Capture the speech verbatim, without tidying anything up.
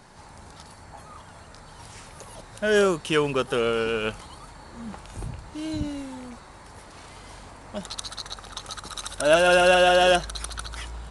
아유, 귀여운 것들. 아야야야야야야.